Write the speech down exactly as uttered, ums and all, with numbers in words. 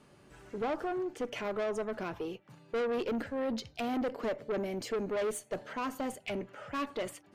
Welcome to Cowgirls Over Coffee, where we encourage and equip women to embrace the process and practice